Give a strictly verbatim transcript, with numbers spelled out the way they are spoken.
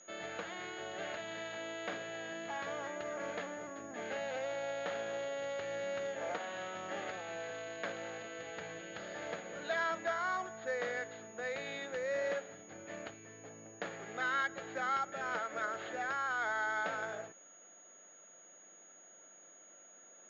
Guitar by my side.